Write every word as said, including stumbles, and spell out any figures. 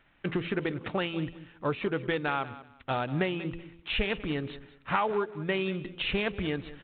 Central should have been claimed or should have been uh, uh, named champions. Howard named champions